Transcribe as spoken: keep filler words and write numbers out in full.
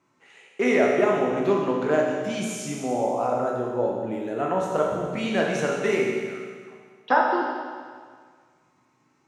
E abbiamo un ritorno graditissimo a Radio Goblin, la nostra pupina di Sardegna. Ciao a tutti.